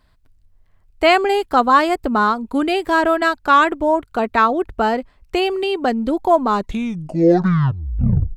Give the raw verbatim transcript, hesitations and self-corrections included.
તેમણે કવાયતમાં ગુનેગારોના cardboard cutout પર તેમની બંદૂકોમાંથી ગોળી